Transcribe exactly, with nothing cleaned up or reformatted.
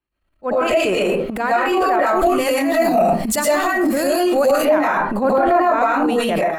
ᱚᱴᱮᱡᱛᱮ ᱜᱟᱹᱰᱤ ᱫᱚ ᱨᱟᱹᱯᱩᱫ ᱞᱮᱱ ᱨᱮᱦᱚᱸ ᱡᱟᱦᱟᱱ ᱜᱷᱟᱹᱞ ᱜᱚᱡ ᱨᱮᱱᱟᱜ ᱜᱷᱚᱴᱚᱱᱟ ᱵᱟᱝ ᱦᱩᱭ ᱟᱠᱟᱱᱟ।